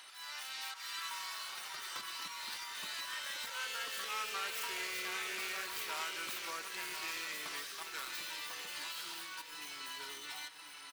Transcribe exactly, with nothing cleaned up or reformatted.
Saraswati Devi.